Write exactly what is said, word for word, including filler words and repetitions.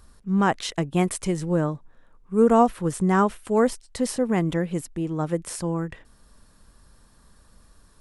Much against his will, Rudolph was now forced to surrender his beloved sword.